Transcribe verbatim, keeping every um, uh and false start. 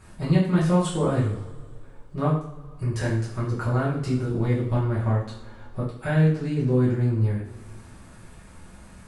And yet my thoughts were idle, not intent on the calamity that weighed upon my heart, but idly loitering near it.